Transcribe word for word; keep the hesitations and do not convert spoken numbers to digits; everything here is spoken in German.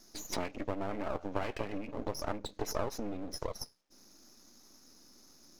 Amtszeit übernahm er auch weiterhin das Amt des Außenministers.